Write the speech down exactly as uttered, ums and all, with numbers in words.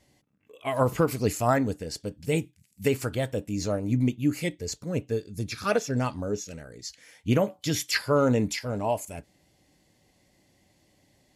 are perfectly fine with this, but they they forget that these are, and you you hit this point, the, the jihadists are not mercenaries. You don't just turn and turn off that